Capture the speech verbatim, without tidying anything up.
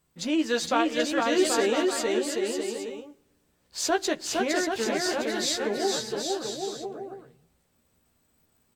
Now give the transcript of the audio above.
Jesus, by introducing such a character in the story.